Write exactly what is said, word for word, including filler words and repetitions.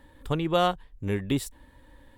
গাঁথনি বা নিৰ্দিষ্ট